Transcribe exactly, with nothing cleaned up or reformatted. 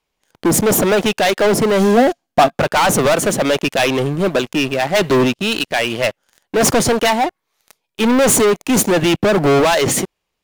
तो इसमें समय की इकाई कौन सी नहीं है, प्रकाश वर्ष समय की इकाई नहीं है, बल्कि क्या है, दूरी की इकाई है। नेक्स्ट क्वेश्चन क्या है, इनमें से किस नदी पर गोवा स्थित